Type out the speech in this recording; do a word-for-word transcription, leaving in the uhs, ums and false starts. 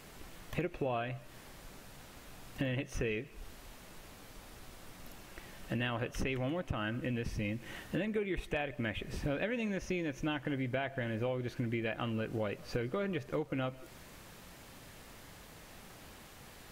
hit apply, and then hit save. And now I'll hit save one more time in this scene, and then go to your static meshes. So everything in this scene that's not going to be background is all just going to be that unlit white. So go ahead and just open up